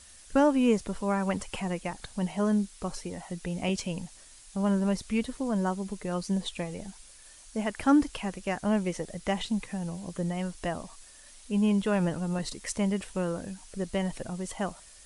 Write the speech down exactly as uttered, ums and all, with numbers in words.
Twelve years before I went to Kattegat, when Helen Bossier had been eighteen, and one of the most beautiful and lovable girls in Australia, there had come to Kattegat on a visit a dashing colonel of the name of Bell, in the enjoyment of a most extended furlough, for the benefit of his health.